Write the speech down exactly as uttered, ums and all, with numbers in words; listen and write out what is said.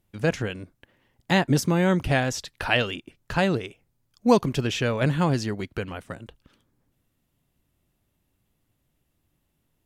veteran, at Miss My Armcast, Kylie. Kylie, welcome to the show, and how has your week been, my friend?